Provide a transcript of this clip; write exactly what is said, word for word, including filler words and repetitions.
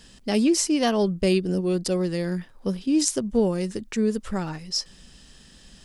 Now you see that old babe in the woods over there? Well, he's the boy that drew the prize.